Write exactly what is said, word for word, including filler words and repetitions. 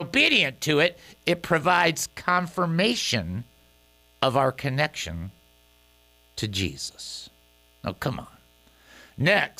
obedient to it, it provides confirmation of our connection to Jesus. Now, come on. Next.